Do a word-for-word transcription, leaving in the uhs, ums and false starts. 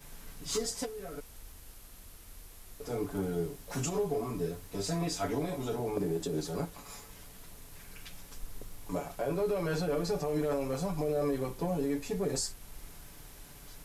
시스템이라는 어떤 그 구조로 보면 돼요. 생리작용의 구조로 보면 돼요. 이쪽에서는. 엔도덤에서 여기서 덤이라는 것은 뭐냐면 이것도 이게 피부에